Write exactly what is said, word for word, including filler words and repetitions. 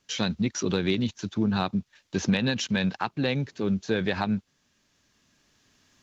Deutschland nichts oder wenig zu tun haben, das Management ablenkt. Und äh, wir haben